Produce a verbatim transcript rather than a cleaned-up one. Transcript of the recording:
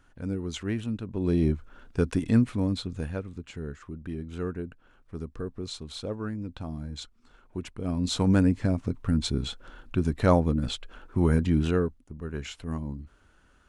and there was reason to believe that the influence of the head of the church would be exerted for the purpose of severing the ties which bound so many Catholic princes to the Calvinist who had usurped the British throne.